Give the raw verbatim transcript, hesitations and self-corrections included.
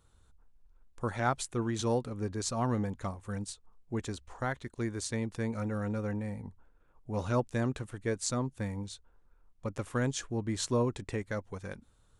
Perhaps the result of the disarmament conference, which is practically the same thing under another name, will help them to forget some things, but the French will be slow to take up with it.